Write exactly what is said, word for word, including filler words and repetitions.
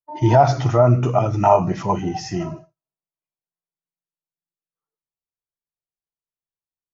He has to run to us now before he's seen.